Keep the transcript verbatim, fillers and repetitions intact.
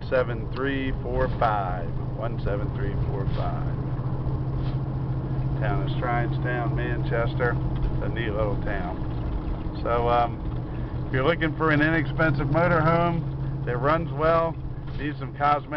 seven three four five. one seven three four five. Town of Stridestown, Manchester. It's a neat little town. So um, if you're looking for an inexpensive motorhome that runs well, needs some cosmetic